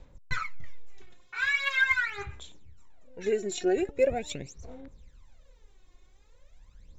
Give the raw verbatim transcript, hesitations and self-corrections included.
железный человек первая часть